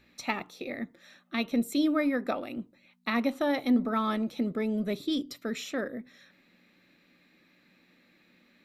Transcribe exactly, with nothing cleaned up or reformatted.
tack here. I can see where you're going. Agatha and Bronn can bring the heat for sure.